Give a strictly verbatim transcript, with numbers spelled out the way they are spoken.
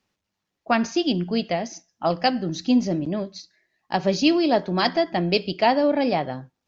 Quan siguin cuites, al cap d'uns quinze minuts, afegiu-hi la tomata també picada o ratllada.